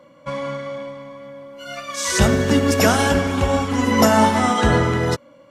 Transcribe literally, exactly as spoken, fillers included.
Something's got